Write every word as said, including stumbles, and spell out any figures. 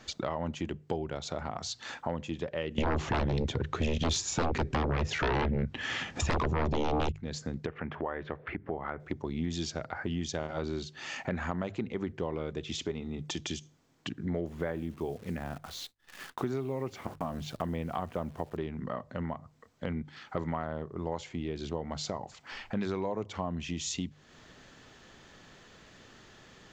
I want you to build us a house. I want you to add your flavor into it, because you just think it that way through and think of all the uniqueness and different ways of people, how people uses use houses, and how making every dollar that you're spending into just more valuable in a house. Because a lot of times, I mean, I've done property in, in my and over my last few years as well myself, and there's a lot of times you see